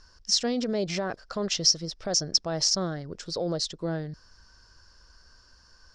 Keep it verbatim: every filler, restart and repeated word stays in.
The stranger made Jacques conscious of his presence by a sigh which was almost a groan.